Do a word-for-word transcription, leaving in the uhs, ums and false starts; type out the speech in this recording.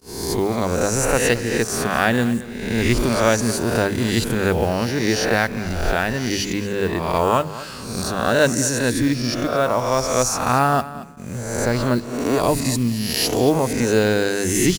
Aber das ist tatsächlich jetzt zum einen ein richtungsweisendes Urteil in Richtung der Branche. Wir stärken die Kleinen, wir stehen hinter den Bauern. Und zum anderen ist es natürlich ein Stück weit auch was, was A, sag ich mal, auf diesen Strom, auf diese Sicht